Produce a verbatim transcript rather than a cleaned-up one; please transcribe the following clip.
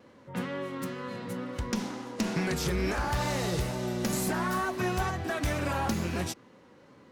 Начинай забывать номера.